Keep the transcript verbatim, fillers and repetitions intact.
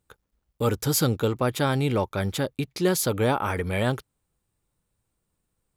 अर्थसंकल्पाच्या आनी लोकांच्या इतल्या सगळ्या आडमेळ्यांक